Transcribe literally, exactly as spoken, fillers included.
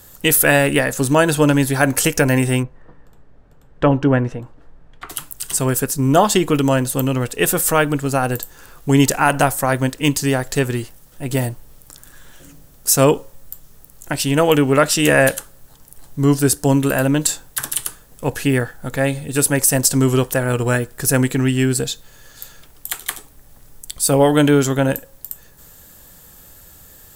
If, uh, yeah, if it was minus one, that means we hadn't clicked on anything. Don't do anything. So if it's not equal to minus one, in other words, if a fragment was added, we need to add that fragment into the activity again. So, actually, you know what we'll do? We'll actually uh, move this bundle element up here, okay? It just makes sense to move it up there out of the way, because then we can reuse it. So what we're going to do is we're going to